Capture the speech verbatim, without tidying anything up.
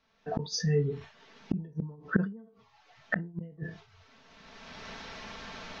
Conseil, il ne vous manque plus rien, ami Ned.